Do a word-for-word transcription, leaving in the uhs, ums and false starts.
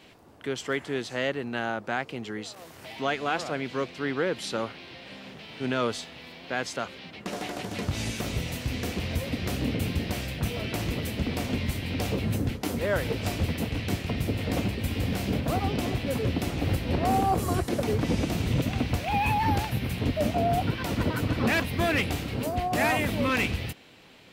Go straight to his head and uh, back injuries. Like last time, he broke three ribs, so who knows? Bad stuff. There he is. That's money. That is money.